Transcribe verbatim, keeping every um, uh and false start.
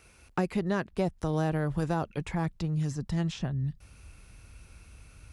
I could not get the letter without attracting his attention.